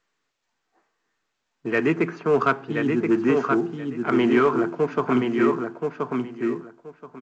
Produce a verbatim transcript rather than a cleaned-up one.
La détection rapide, la détection des défauts rapide améliore la conformité, la conformité